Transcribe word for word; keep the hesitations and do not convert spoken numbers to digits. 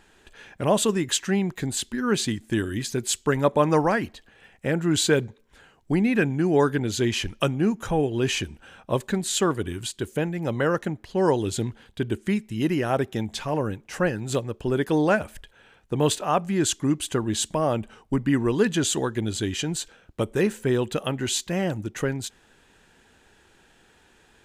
and also the extreme conspiracy theories that spring up on the right. Andrews said, "We need a new organization, a new coalition of conservatives defending American pluralism to defeat the idiotic, intolerant trends on the political left. The most obvious groups to respond would be religious organizations, but they failed to understand the trends